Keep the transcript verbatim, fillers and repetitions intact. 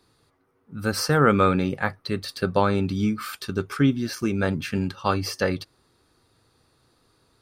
The ceremony acted to bind youth to the previously mentioned high status.